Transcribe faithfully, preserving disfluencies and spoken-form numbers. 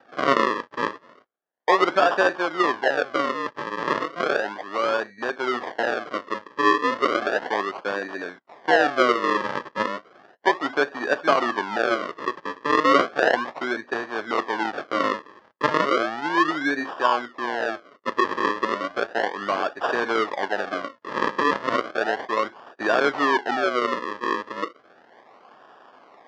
Over the past ten years, I have been friends where Nicholas has completely burned that photo things and it's so bad. fifty fifty, that's not even known. The form presentation of your police are really, really strong to that's all not. The shadows are going to be the next one. The other two, and the other